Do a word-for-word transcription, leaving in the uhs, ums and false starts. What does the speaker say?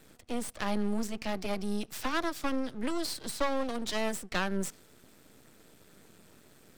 ist ein Musiker, der die Pfade von Blues, Soul und Jazz ganz